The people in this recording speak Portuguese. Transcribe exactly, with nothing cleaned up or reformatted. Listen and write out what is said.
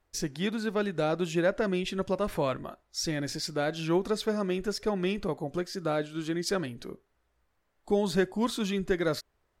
seguidos e validados diretamente na plataforma, sem a necessidade de outras ferramentas que aumentam a complexidade do gerenciamento. Com os recursos de integração